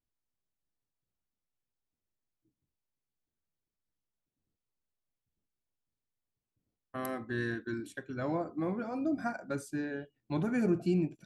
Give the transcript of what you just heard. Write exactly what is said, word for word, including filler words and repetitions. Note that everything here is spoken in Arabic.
اه ب- بالشكل ده هو ما هو عندهم حق، بس الموضوع بقى روتين، انت